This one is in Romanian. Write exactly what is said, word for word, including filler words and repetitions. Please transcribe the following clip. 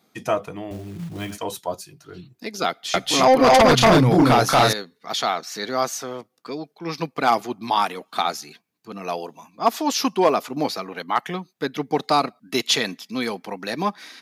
citate, nu, nu existau spații între ele. Exact. Și până la urmă, cea mai bună ocazie, așa, serioasă, că Cluj nu prea a avut mari ocazii până la urmă. A fost șutul ăla frumos al lui Remaclă, pentru portar decent nu e o problemă,